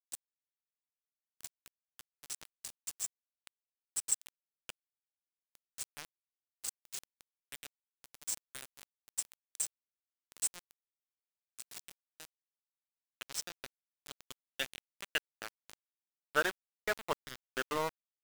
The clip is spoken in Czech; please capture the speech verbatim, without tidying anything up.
Tady bylo